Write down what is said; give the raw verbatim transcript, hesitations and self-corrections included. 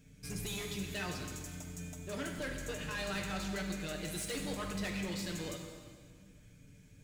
Since the year two thousand. The one hundred thirty foot high lighthouse replica is the staple architectural symbol of